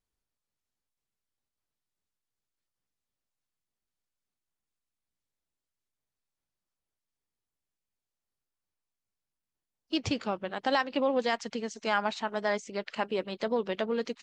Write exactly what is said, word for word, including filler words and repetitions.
কি ঠিক হবে না? তাহলে আমি কি বলবো যে আচ্ছা ঠিক আছে তুই আমার সামনে দাঁড়ায় সিগারেট খাবি, আমি এটা বলবো? এটা বললে তুই